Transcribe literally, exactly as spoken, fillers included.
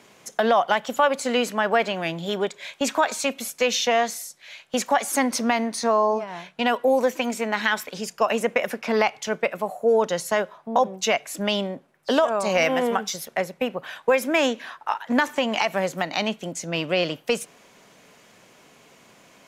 A lot. Like, if I were to lose my wedding ring, he would... He's quite superstitious. He's quite sentimental. Yeah. You know, all the things in the house that he's got. He's a bit of a collector, a bit of a hoarder. So mm. objects mean a lot sure. to him mm. as much as, as people. Whereas me, uh, nothing ever has meant anything to me, really. Phys